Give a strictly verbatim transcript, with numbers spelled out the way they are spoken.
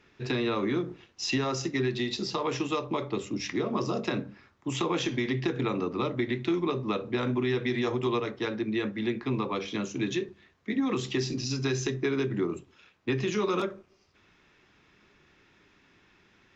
Netanyahu'yu siyasi geleceği için savaş uzatmakla suçluyor ama zaten bu savaşı birlikte planladılar, birlikte uyguladılar. Ben buraya bir Yahudi olarak geldim diyen Blinken'la başlayan süreci biliyoruz. Kesintisiz destekleri de biliyoruz. Netice olarak